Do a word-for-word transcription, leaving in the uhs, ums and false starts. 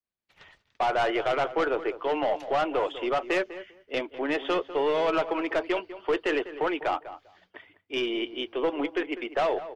para llegar a acuerdos de cómo, cuándo se iba a hacer. En Funeso toda la comunicación fue telefónica y, y todo muy precipitado.